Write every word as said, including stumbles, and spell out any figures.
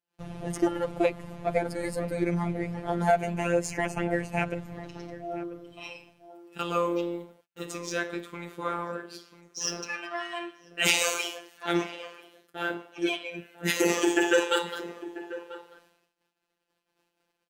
It's coming up quick. I gotta go get some food. I'm hungry. I'm having the stress hungers happen. Hello. It's exactly twenty-four hours. I'm. I'm.